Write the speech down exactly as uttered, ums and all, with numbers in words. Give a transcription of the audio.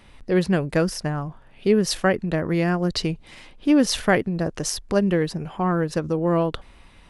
There was no ghost now. He was frightened at reality. He was frightened at the splendors and horrors of the world.